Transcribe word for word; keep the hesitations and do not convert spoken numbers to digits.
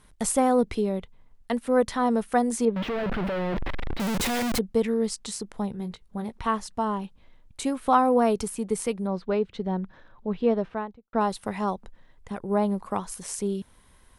A sail appeared, and for a time a frenzy of joy prevailed, to be turned to bitterest disappointment when it passed by, too far away to see the signals waved to them or hear the frantic cries for help that rang across the sea.